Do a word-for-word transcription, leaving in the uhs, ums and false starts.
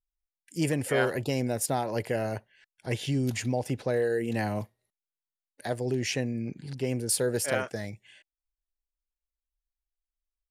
even for yeah. a game that's not like a a huge multiplayer, you know, Evolution games of service type yeah. thing.